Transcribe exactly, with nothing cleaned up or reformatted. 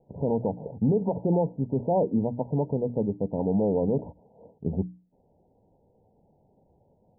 très longtemps. Mais forcément, si c'est ça, il va forcément connaître sa défaite à un moment ou à un autre. Et je